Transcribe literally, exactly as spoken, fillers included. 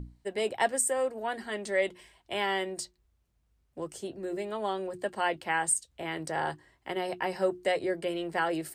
the big episode one hundred, and we'll keep moving along with the podcast. And uh, and I, I hope that you're gaining value